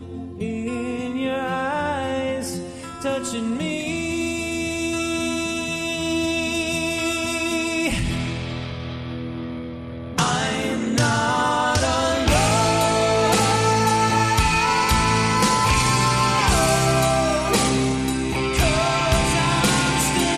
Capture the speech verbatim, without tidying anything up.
in your eyes, touching me. I'm not alone.